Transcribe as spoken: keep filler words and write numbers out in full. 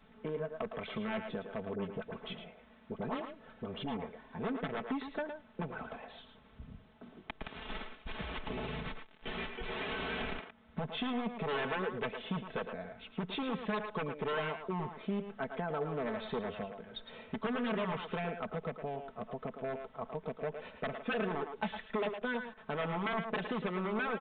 era el personatge favorit de Puigner. Us veiem? Doncs vinga, anem per la pista número tres. Puccini, creador de hits eterns. Puccini sap com crear un hit a cada una de les seves obres i com anar-lo mostrant a poc a poc, a poc a poc, a poc a poc, per fer-lo esclatar en el moment precís, en el moment